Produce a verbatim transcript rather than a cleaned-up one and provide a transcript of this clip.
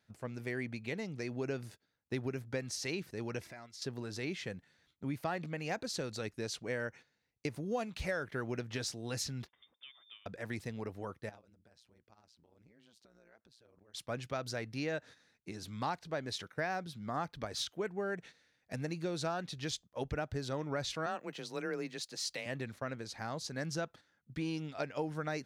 from the very beginning, they would have they would have been safe. They would have found civilization. We find many episodes like this where if one character would have just listened, everything would have worked out in the best way possible. And here's just another episode where SpongeBob's idea is mocked by Mister Krabs, mocked by Squidward, and then he goes on to just open up his own restaurant, which is literally just a stand in front of his house, and ends up being an overnight